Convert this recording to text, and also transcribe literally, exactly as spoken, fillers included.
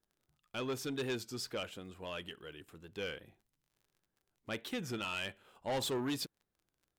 I listen to his discussions while I get ready for the day. My kids and I also recently